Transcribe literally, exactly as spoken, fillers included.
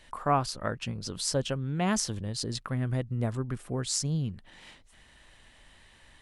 cross-archings of such a massiveness as Graham had never before seen.